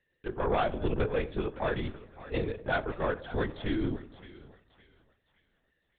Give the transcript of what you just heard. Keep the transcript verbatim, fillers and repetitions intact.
arrive a little bit late to the party. In that regard, it's going to